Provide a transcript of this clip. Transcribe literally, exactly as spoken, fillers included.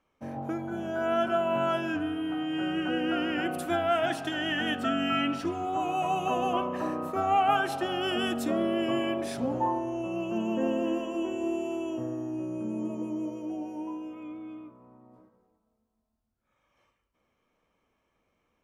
Wer da liebt, versteht ihn schon, versteht ihn schon.